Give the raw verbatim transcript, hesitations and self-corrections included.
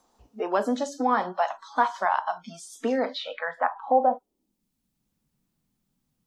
It wasn't just one, but a plethora of these spirit shakers that pulled us